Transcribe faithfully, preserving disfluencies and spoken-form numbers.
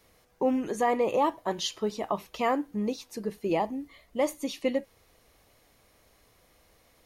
Um seine Erbansprüche auf Kärnten nicht zu gefährden, lässt sich Philipp